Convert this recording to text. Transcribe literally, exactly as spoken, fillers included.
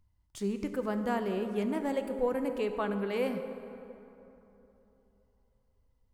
ட்ரீட்டுக்கு வந்தாலே என்ன வேலைக்கு போறேன்னு கேட்பானுங்களே.